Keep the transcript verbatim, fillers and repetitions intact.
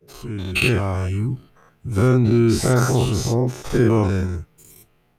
rue Pérariou, vingt-deux cinq cent soixante Tréorlen.